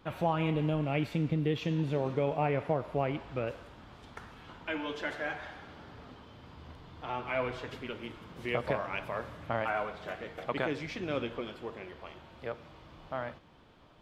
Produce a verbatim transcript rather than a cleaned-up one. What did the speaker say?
fly into known icing conditions or go I F R flight, but I will check that. Um, I always check the pitot heat, V F R, okay. or I F R. All right. I always check it okay. because you should know the equipment's working on your plane. Yep. All right.